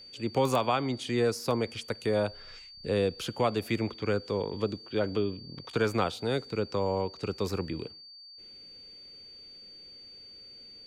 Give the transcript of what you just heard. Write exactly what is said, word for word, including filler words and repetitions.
Czyli poza wami, czy jest, są jakieś takie y, przykłady firm, które to według jakby, które znasz, nie? Które to, które to zrobiły?